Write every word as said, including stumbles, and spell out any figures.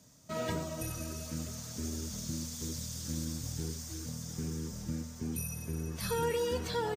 थोड़ी थोड़ी